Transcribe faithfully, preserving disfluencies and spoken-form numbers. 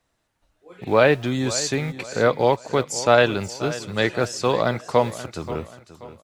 Why do you think our awkward silences make us so uncomfortable?